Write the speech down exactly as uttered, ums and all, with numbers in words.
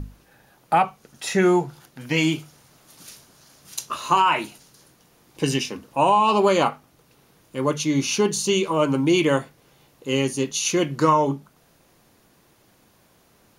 up to the high position, all the way up. And what you should see on the meter is it should go